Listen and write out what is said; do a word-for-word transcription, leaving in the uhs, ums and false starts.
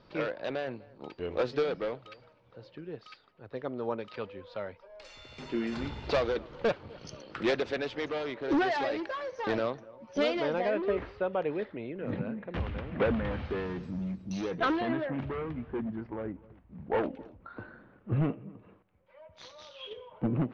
Alright, hey man, let's do it, bro. Let's do this. I think I'm the one that killed you. Sorry. Too easy. It's all good. You had to finish me, bro. You could have just like, you, you know. Look, man, I gotta take somebody with me. You know that. Come on, man. That man said you, you had to finish me, bro. You couldn't just like, whoa.